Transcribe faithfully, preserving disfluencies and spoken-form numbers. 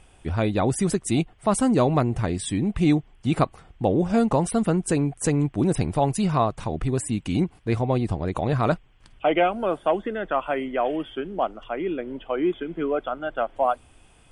如係有消息指發生有問題選票以及冇香港身份證正本嘅情況之下投票嘅事件，你可唔可以同我哋講一下呢？係嘅，咁啊，首先呢，就係有選民喺領取選票嗰陣呢，就發